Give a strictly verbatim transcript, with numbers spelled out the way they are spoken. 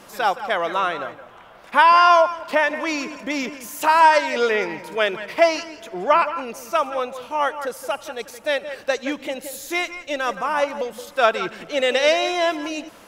South Carolina. How can we be silent when hate rottens someone's heart to such an extent that you can sit in a Bible study in an A M meeting